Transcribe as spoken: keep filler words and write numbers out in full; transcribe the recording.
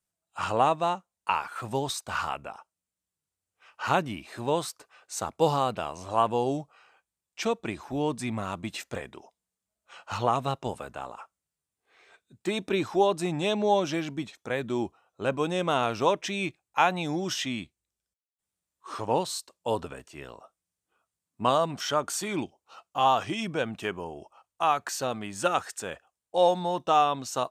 Hlava a chvost hada. Hadí chvost sa pohádal s hlavou, čo pri chôdzi má byť vpredu. Hlava povedala: Ty pri chôdzi nemôžeš byť vpredu, lebo nemáš oči ani uši. Chvost odvetil: Mám však silu a hýbem tebou. Ak sa mi zachce, omotám sa